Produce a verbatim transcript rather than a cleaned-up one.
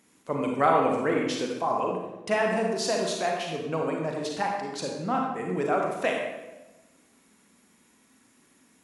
From the growl of rage that followed, Tad had the satisfaction of knowing that his tactics had not been without effect.